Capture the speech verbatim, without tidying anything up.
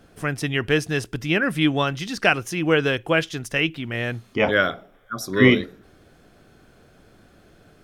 difference in your business, but the interview ones, you just got to see where the questions take you, man. Yeah, yeah, absolutely. Agreed.